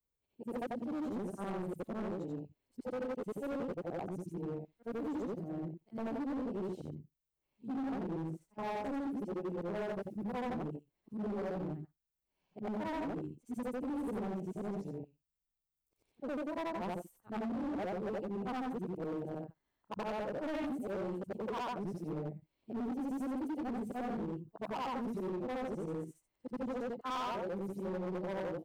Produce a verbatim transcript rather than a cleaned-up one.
Its activities are with technology to facilitate the atmosphere for leisure time and communication. Humanities have cultivated the world of equality from millennia, and equality since the beginning of the nineteenth century. But the forecasts come new regulate responsive data about the current state of the atmosphere and into significant uncertainty of atmospheric forces to push the power atmosphere in the world.